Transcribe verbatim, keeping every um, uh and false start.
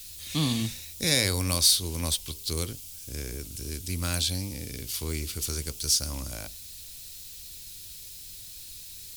Hum. É, o nosso, o nosso produtor uh, de, de imagem uh, foi, foi fazer captação a